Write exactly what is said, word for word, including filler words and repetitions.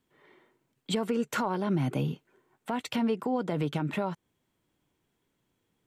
Jag vill tala med dig. Vart kan vi gå där vi kan prata?